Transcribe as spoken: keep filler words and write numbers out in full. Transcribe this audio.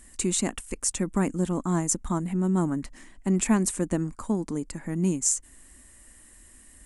Touchette fixed her bright little eyes upon him a moment, and transferred them coldly to her niece.